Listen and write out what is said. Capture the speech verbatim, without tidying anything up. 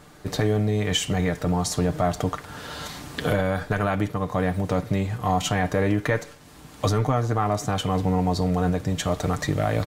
létrejönni, és megértem azt, hogy a pártok legalább itt meg akarják mutatni a saját erejüket. Az önkormányzati választáson azt gondolom azonban ennek nincs alternatívája.